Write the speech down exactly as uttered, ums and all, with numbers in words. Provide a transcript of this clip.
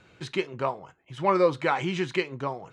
Just getting going. He's one of those guys. He's just getting going.